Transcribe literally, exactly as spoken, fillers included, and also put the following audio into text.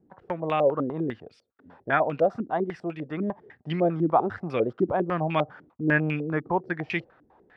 Formular oder ähnliches. Ja, und das sind eigentlich so die Dinge, die man hier beachten soll. Ich gebe einfach nochmal eine, eine kurze Geschichte